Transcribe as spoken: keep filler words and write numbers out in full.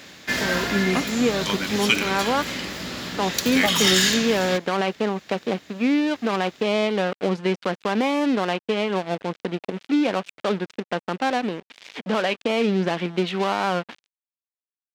euh, une vie euh, que tout le monde peut avoir, sans filtre, une vie euh, dans laquelle on se casse la figure, dans laquelle euh, on se déçoit soi-même, dans laquelle on rencontre des conflits. Alors je parle de trucs pas sympas là, mais dans laquelle il nous arrive des joies euh,